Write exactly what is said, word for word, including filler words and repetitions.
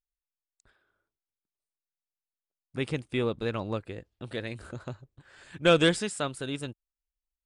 They can feel it, but they don't look it. I'm kidding. No, there's just some cities in